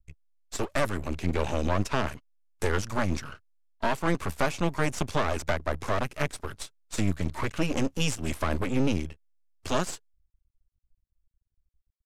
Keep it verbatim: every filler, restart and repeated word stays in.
so everyone can go home on time. There's Grainger, offering professional-grade supplies backed by product experts so you can quickly and easily find what you need. Plus,